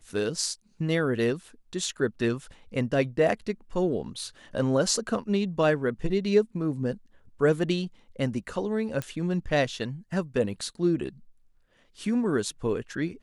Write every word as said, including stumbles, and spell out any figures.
this narrative, descriptive, and didactic poems, unless accompanied by rapidity of movement, brevity, and the coloring of human passion, have been excluded. Humorous poetry